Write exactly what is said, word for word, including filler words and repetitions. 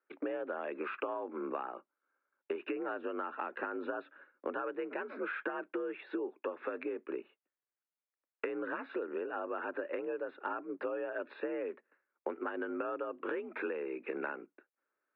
nicht mehr, da er gestorben war. Ich ging also nach Arkansas und habe den ganzen Staat durchsucht, doch vergeblich. In Russellville aber hatte Engel das Abenteuer erzählt und meinen Mörder Brinkley genannt.